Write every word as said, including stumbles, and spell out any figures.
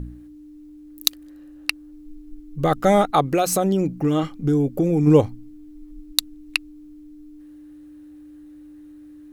Bakan a blasani glan be o kongo nulo.